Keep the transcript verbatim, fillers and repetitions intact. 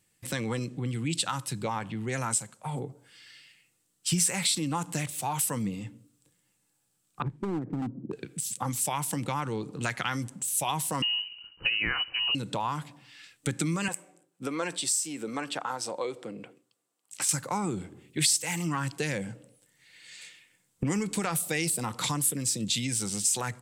thing. When, when you reach out to God, you realize like, oh, he's actually not that far from me. I feel like I'm, I'm far from God, or like I'm far from in the dark. But the minute, the minute you see, the minute your eyes are opened, it's like, oh, you're standing right there. And when we put our faith and our confidence in Jesus, it's like